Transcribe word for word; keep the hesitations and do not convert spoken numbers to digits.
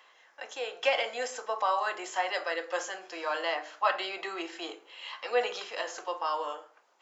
Okay, get a new superpower decided by the person to your left. What do you do with it? I'm going to give you a superpower.